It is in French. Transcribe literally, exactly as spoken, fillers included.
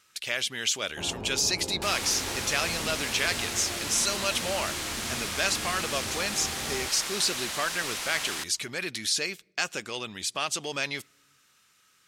Cashmere sweaters from just sixty bucks, Italian leather jackets, and so much more. And the best part about Quince, they exclusively partner with factories committed to safe, ethical, and responsible manufacturing.